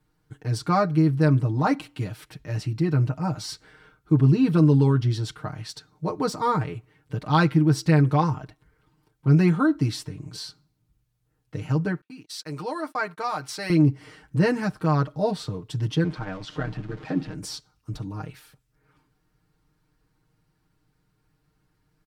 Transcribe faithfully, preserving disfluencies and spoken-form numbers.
as God gave them the like gift as he did unto us, who believed on the Lord Jesus Christ, what was I, that I could withstand God? When they heard these things, they held their peace, and glorified God, saying, Then hath God also to the Gentiles granted repentance unto life.